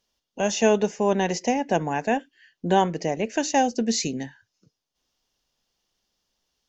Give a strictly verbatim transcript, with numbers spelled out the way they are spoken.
As jo derfoar nei de stêd ta moatte, dan betelje ik fansels de benzine.